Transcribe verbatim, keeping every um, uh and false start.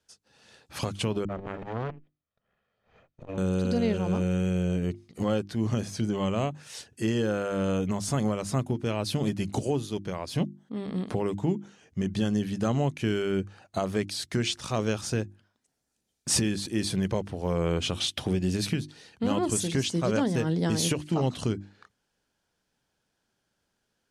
fracture de la main. Euh, tout dans les jambes. Euh, ouais, tout, tout, voilà. Et euh, non, cinq, voilà, cinq opérations et des grosses opérations mmh. pour le coup. Mais bien évidemment que avec ce que je traversais, c'est, et ce n'est pas pour euh, chercher trouver des excuses, mais non, entre ce que je traversais évident, et surtout fort. entre